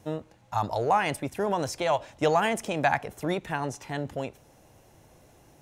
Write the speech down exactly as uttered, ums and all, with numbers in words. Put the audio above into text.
Um, Alliance, we threw them on the scale. The Alliance came back at three pounds, ten point